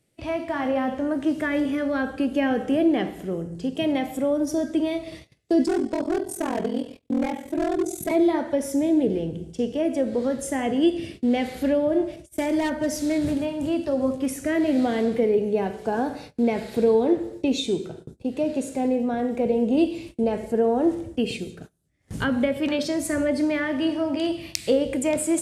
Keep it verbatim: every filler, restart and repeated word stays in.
है कार्यात्मक इकाई है वो आपकी क्या होती है, नेफ्रॉन। ठीक है, नेफ्रॉन्स होती हैं। तो जब बहुत सारी नेफ्रॉन सेल आपस में मिलेंगी, ठीक है, जब बहुत सारी नेफ्रॉन सेल आपस में मिलेंगी तो वो किसका निर्माण करेंगी, आपका नेफ्रॉन टिश्यू का। ठीक है, किसका निर्माण करेंगी, नेफ्रॉन टिश्यू का। अब डेफिनेशन समझ में आ गई होगी। एक जैसे